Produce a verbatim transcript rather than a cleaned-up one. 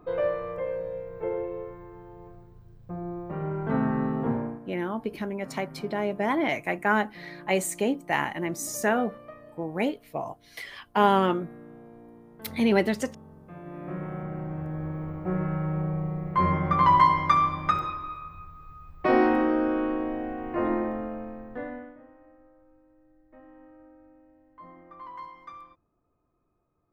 You know, becoming a type two diabetic. I got, I escaped that, and I'm so grateful. Um, anyway, there's a